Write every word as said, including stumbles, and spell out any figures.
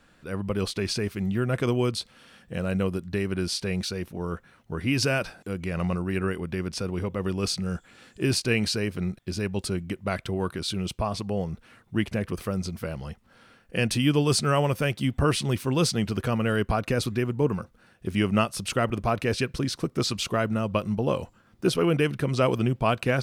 everybody will stay safe in your neck of the woods. And I know that David is staying safe where, where he's at. Again, I'm going to reiterate what David said. We hope every listener is staying safe and is able to get back to work as soon as possible and reconnect with friends and family. And to you, the listener, I want to thank you personally for listening to the Common Area Podcast with David Bodemer. If you have not subscribed to the podcast yet, please click the subscribe now button below. This way, when David comes out with a new podcast,